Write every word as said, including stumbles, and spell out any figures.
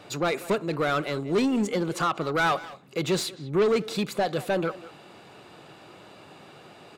his right foot in the ground and leans into the top of the route, it just really keeps that defender